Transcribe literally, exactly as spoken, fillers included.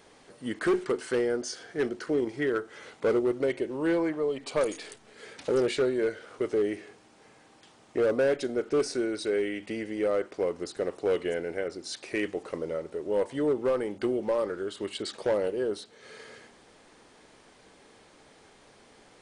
You could put fans in between here, but it would make it really, really tight. I'm going to show you with a, you know, imagine that this is a D V I plug that's going to plug in and has its cable coming out of it. Well, if you were running dual monitors, which this client is,